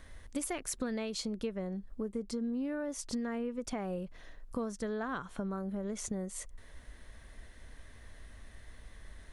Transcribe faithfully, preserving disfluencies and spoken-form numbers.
This explanation, given with the demurest naivete, caused a laugh among her listeners.